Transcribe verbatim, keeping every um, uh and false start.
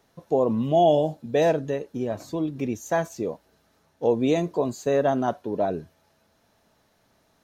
por moho verde y azul grisáceo, o bien con cera natural.